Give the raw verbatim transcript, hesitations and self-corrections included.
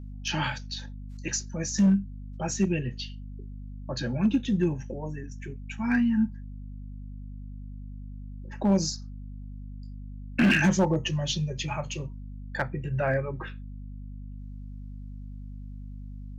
Trust, expressing possibility. What I want you to do, of course, is to try and, of course, I forgot to mention that you have to copy the dialogue